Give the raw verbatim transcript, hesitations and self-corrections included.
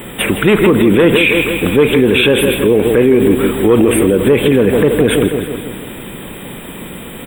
su prihodi već u dve hiljade šesnaestoj. u ovom periodu u odnosu na dve hiljade petnaestu.